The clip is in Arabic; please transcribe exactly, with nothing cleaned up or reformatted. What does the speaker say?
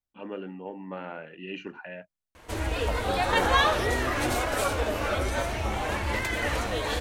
أمل إن هم يعيشوا الحياة.